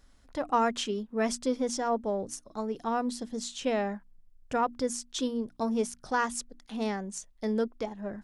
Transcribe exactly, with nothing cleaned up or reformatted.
Doctor Archie rested his elbows on the arms of his chair, dropped his chin on his clasped hands, and looked at her.